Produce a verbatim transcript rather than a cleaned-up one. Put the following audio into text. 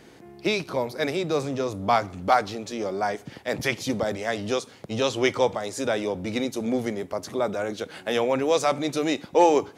He comes and he doesn't just barge into your life and takes you by the hand. You just you just wake up and you see that you're beginning to move in a particular direction and you're wondering what's happening to me. Oh,